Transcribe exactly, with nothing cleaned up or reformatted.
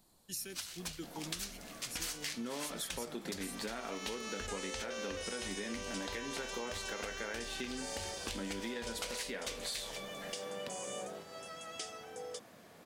dix-set route de Comminges, zéro un. No es pot utilitzar el vot de qualitat del president en aquells acords que requereixin majories especials.